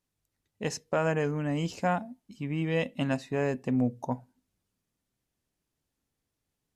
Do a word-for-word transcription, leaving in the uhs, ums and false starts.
Es padre de una hija y vive en la ciudad de Temuco.